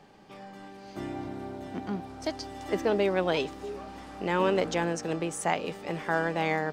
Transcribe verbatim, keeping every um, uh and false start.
Mm-mm. Sit. It's going to be a relief knowing that Jonah's going to be safe and her there